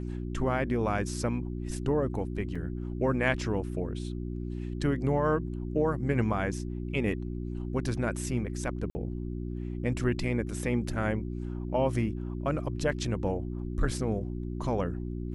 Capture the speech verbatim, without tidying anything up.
to idealize some historical figure or natural force, to ignore or minimize in it what does not seem acceptable, and to retain at the same time all the unobjectionable personal color